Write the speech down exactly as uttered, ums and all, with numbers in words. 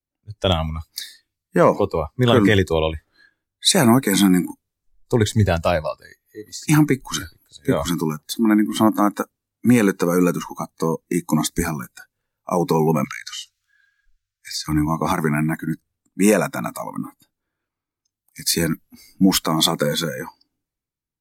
nyt tänä aamuna Joo, kotoa. Millainen kyllä. keli tuolla oli? Sehän on oikein se niin kuin... Tuliko mitään taivaalta? Ei, ei ihan pikkusen. Pikkusen, pikkusen tulee. Semmoinen niin kuin sanotaan, että miellyttävä yllätys, kun katsoo ikkunasta pihalle, että auto on lumenpeitossa. Et se on niin kuin aika harvinainen näkynyt vielä tänä talvena. Että siihen mustaan sateeseen jo